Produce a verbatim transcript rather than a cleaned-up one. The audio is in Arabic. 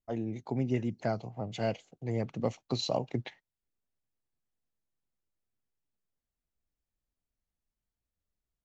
الكوميديا دي بتاعته، فمش عارف اللي هي بتبقى في القصة أو كده.